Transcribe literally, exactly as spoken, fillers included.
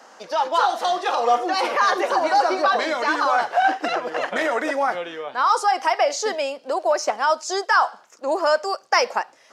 你这样照抄就好了，对啊，这个我都已经帮你讲好了，没有例外，没有例外。然后，所以台北市民如果想要知道如何贷款，